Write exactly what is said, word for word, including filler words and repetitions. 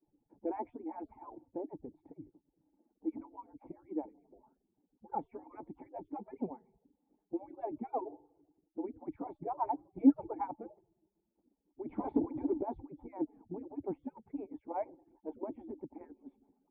that actually has health benefits to you, that you no longer carry that anymore. We're not strong enough to carry that stuff anyway. When we let it go, and we, we trust God, He knows what happens. We trust Him, we do the best we can. We, we pursue peace, right, as much as it depends